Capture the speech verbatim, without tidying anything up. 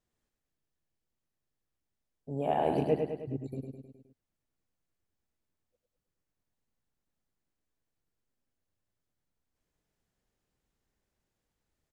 Yeah, you did.